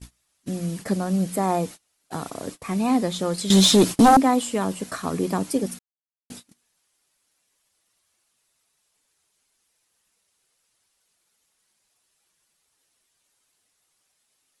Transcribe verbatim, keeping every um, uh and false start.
嗯，可能你在呃谈恋爱的时候，其实是应该需要去考虑到这个。